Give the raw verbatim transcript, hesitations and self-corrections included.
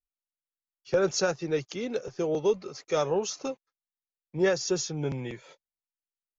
Kra n tsaɛtin akkin, tuweḍ-d tkeṛṛust n yiɛessasen n nnif.